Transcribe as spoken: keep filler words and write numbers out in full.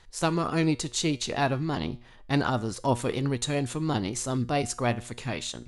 Some are only to cheat you out of money, and others offer in return for money some base gratification.